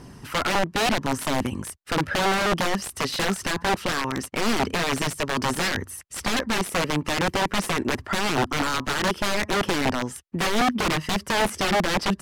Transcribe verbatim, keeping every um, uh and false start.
For unbeatable savings, from premium gifts to show-stopping flowers and irresistible desserts, start by saving thirty-three percent with Prime on all body care and candles. Then get a fifteen stem batch of